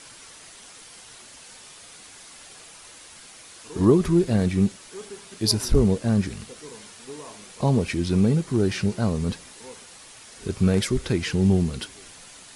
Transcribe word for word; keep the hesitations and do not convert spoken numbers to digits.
Rotary engine is a thermal engine. Armature is the main operational element that makes rotational movement.